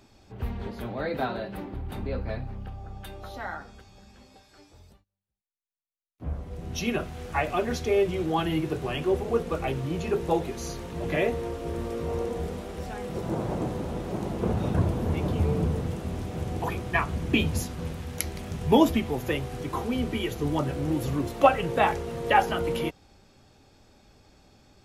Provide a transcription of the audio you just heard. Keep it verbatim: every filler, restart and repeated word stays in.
Just don't worry about it. It'll be okay. Sure. Gina, I understand you wanting to get the blank over with, but I need you to focus, okay? Sorry. Thank you. Okay, now, bees. Most people think that the queen bee is the one that rules the roost, but in fact, that's not the case.